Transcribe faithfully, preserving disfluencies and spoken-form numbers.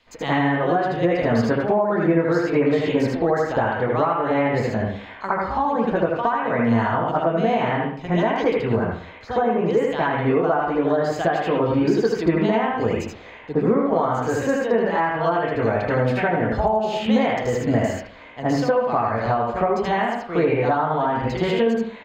and alleged victims, the former University of Michigan sports doctor Robert Anderson, are calling for the firing now of a man connected to him, claiming this guy knew about the alleged sexual abuse of student-athletes. The group wants Assistant Athletic Director and trainer Paul Schmidt dismissed, and so far have held protests, created online petitions,